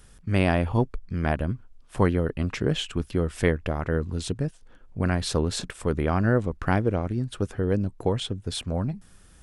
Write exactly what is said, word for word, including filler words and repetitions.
May I hope, madam, for your interest with your fair daughter Elizabeth, when I solicit for the honor of a private audience with her in the course of this morning?